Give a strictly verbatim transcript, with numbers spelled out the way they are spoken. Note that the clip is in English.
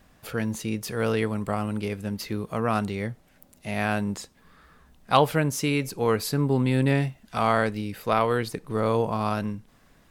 Alpharin seeds earlier when Bronwyn gave them to Arondir. And Alpharin seeds, or Simbulmune, are the flowers that grow on